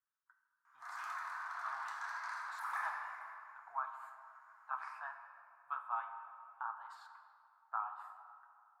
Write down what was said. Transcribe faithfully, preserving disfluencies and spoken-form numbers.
I ti, newid, ysgrifennu, y gwaith, darllen, fyddai, addysg, daeth.